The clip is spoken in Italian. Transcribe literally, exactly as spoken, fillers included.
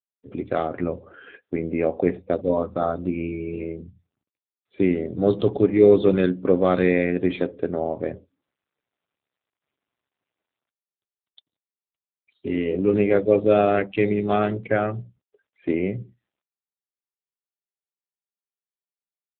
applicarlo. Quindi ho questa cosa di sì, molto curioso nel provare ricette nuove. Sì, l'unica cosa che mi manca sì,